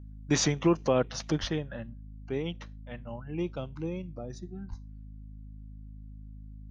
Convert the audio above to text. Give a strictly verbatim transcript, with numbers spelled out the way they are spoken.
This includes participation in paint and only compliant bicycles.